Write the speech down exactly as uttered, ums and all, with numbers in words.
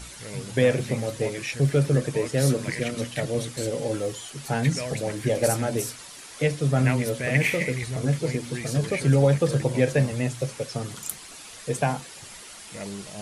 ver como de justo esto lo que te decía, lo que hicieron los chavos eh, o los fans, como el diagrama de estos van unidos con estos, estos con estos y estos con estos, y luego estos se convierten en estas personas. Está